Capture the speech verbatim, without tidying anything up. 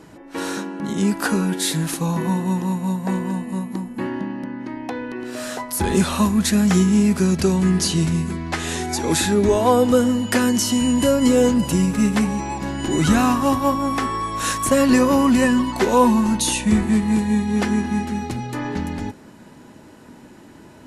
你可知否？最后这一个冬季，就是我们感情的年底。不要再留恋过去。